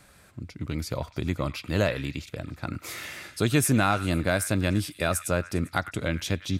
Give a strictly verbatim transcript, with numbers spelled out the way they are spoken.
und übrigens ja auch billiger und schneller erledigt werden kann. Solche Szenarien geistern ja nicht erst seit dem aktuellen ChatGPT